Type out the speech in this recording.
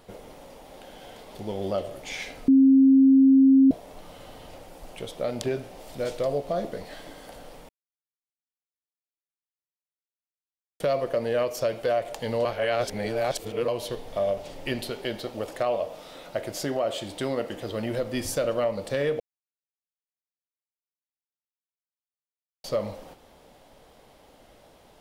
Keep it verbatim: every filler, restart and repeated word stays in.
a little leverage. Just undid that double piping. Fabric on the outside back, in order I asked me that it also uh, into into with color. I can see why she's doing it, because when you have these set around the table, some